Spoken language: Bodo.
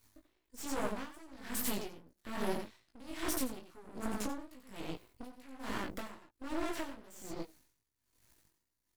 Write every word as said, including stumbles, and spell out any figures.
जिउआव मा जानो हास्थायदों आरो बे हास्थायनायखौ मोनफुंनो थाखाय नोंथाङा दा मा मा खालामगासिनो?